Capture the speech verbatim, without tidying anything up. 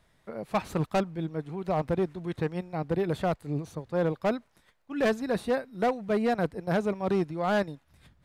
فحص القلب بالمجهود عن طريق الدوبوتامين، عن طريق الأشعة الصوتية للقلب. كل هذه الأشياء لو بينت أن هذا المريض يعاني